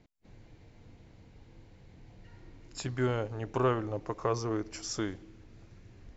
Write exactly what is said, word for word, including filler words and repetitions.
тебя неправильно показывает часы